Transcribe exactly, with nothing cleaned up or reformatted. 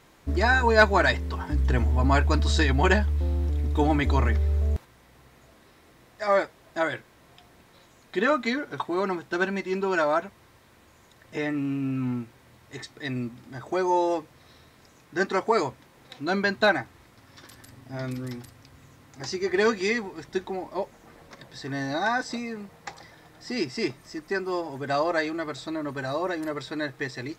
Ya voy a jugar a esto. Entremos, vamos a ver cuánto se demora. Cómo me corre. A ver, a ver. Creo que el juego no me está permitiendo grabar en, en el juego, dentro del juego, no en ventana. Um, así que creo que estoy como... Oh, ah, sí, sí, sí, sí entiendo. Operador, hay una persona en operador, hay una persona en especialista.